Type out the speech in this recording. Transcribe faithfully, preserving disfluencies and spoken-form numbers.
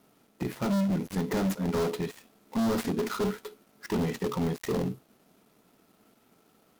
Die Fakten sind ganz eindeutig, und was sie betrifft, stimme ich der Kommission.